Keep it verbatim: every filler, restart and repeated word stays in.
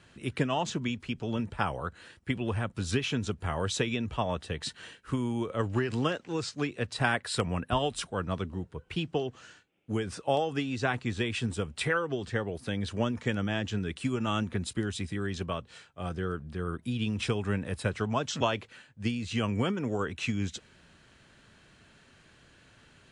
It can also be people in power, people who have positions of power, say in politics, who uh, relentlessly attack someone else or another group of people with all these accusations of terrible, terrible things. One can imagine the QAnon conspiracy theories about uh, their, their eating children, et cetera, much like these young women were accused